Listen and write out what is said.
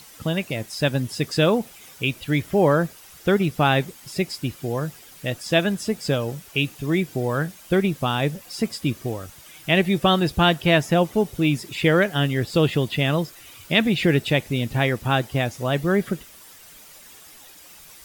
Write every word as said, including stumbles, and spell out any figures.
Clinic at seven six zero, eight three four, three five six four. That's seven six zero, eight three four, three five six four. And if you found this podcast helpful, please share it on your social channels and be sure to check the entire podcast library for